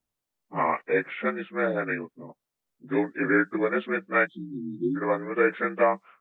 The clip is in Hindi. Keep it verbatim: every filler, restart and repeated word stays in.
हाँ एक्शन इसमें है नहीं उतना, जो रेड टू वन है इसमें इतना एक्शन था,